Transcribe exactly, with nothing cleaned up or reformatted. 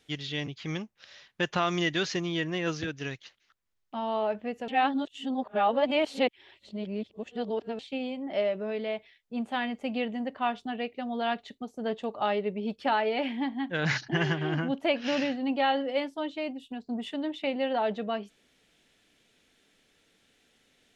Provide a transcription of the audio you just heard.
gireceğini kimin ve tahmin ediyor senin yerine yazıyor direkt. Aa, evet, Trabzon şunu bravo diye şey şimdi ilk boşta doğru şeyin e, böyle internete girdiğinde karşına reklam olarak çıkması da çok ayrı bir hikaye. Evet. Bu teknolojinin gel en son şey düşünüyorsun. Düşündüğüm şeyleri de acaba